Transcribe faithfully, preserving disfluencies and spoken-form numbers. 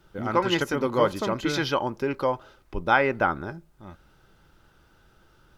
Nikomu nie chce dogodzić. On czy... pisze, że on tylko podaje dane, A.